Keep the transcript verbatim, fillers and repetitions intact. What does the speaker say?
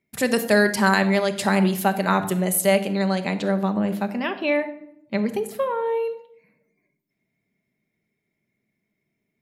After the third time, you're like trying to be fucking optimistic and you're like, I drove all the way fucking out here. Everything's fine.